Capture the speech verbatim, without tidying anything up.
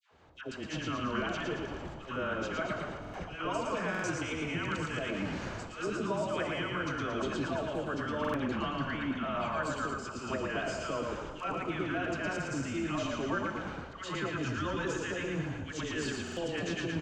attention on the left to the chuck. It also has a hammer setting. So this is also a hammer drill, which is helpful for drilling in concrete uh, hard surfaces like that. So we'll have to give that a test and see how it should work. Of course, you have to drill this thing, which is full tension.